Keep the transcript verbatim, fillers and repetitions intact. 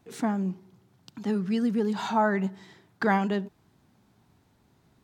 from the really, really hard ground of